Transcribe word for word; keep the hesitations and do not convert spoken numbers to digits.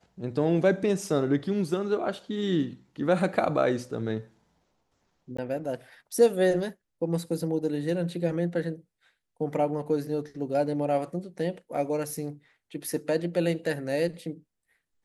Então vai pensando, daqui uns anos eu acho que, que vai acabar isso também. Na verdade. Pra você ver, né? Como as coisas mudam ligeiro. Antigamente, pra gente comprar alguma coisa em outro lugar, demorava tanto tempo. Agora, sim, tipo, você pede pela internet.